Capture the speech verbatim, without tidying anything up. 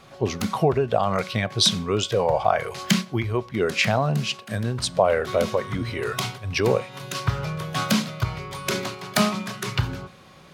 was recorded on our campus in Rosedale, Ohio. We hope you are challenged and inspired by what you hear. Enjoy.